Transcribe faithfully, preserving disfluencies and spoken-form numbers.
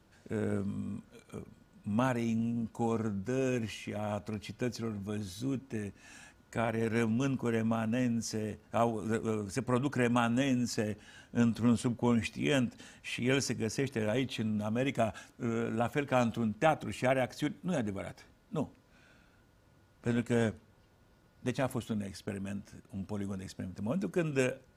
mari încordări și a atrocităților văzute, care rămân cu remanențe, au, se produc remanențe într-un subconștient și el se găsește aici, în America, la fel ca într-un teatru și are acțiuni. Nu e adevărat. Nu. Pentru că, de ce a fost un experiment, un poligon de experiment? În momentul când